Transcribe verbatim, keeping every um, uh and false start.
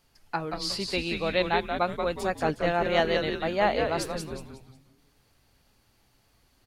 Auzitegi Gorenak bankuentzat kaltegarria den epaia ebazten du.